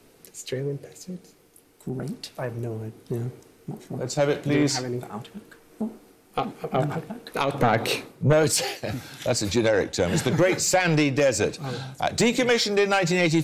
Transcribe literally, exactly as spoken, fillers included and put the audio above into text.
Australian peasants. Great. I have no idea. Yeah. Sure. Let's have it, please. Do you have any outback? Oh. Uh, uh, outback. Outback. No, it's, that's a generic term. It's the Great Sandy Desert. Uh, decommissioned in nineteen eighty-four.